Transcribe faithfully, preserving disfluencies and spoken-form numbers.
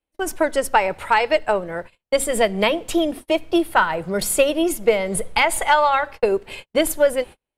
It was purchased by a private owner. This is a nineteen fifty-five Mercedes-Benz S L R coupe. This was an